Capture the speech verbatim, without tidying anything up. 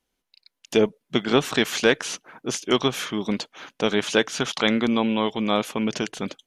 Der Begriff Reflex ist irreführend, da Reflexe streng genommen neuronal vermittelt sind.